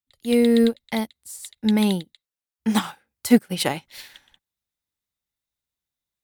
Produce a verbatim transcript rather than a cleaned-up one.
You, it's me. No, too cliche.